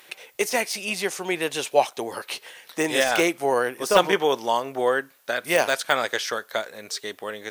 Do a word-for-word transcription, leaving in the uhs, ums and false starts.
it's actually easier for me to just walk to work than yeah. to skateboard. Well, some people with longboard, that, yeah. that's kind of like a shortcut in skateboarding.